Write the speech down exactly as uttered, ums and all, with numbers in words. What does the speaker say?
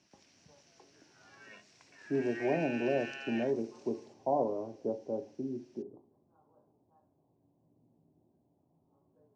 She was wearing less to notice with horror just as thieves do.